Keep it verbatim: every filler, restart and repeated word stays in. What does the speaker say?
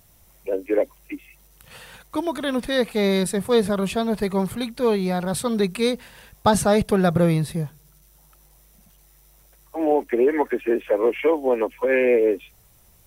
ante la justicia. ¿Cómo creen ustedes que se fue desarrollando este conflicto y a razón de qué pasa esto en la provincia? ¿Cómo creemos que se desarrolló? Bueno, fue